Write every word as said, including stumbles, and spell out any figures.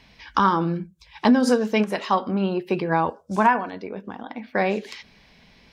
Um, and those are the things that help me figure out what I want to do with my life, right?